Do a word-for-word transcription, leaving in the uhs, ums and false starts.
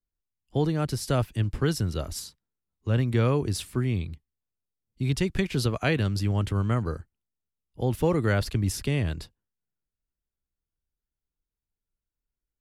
Holding on to stuff imprisons us. Letting go is freeing. You can take pictures of items you want to remember. Old photographs can be scanned.